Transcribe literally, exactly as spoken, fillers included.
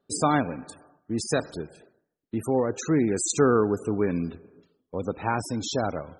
silent, receptive, before a tree astir with the wind, or the passing shadow